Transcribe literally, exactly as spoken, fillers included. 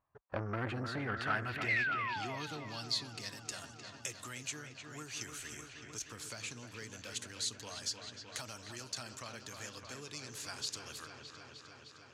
Emergency or time of day? You're the ones who get it done. At Grainger, we're here for you with professional-grade industrial supplies. Count on real-time product availability and fast delivery.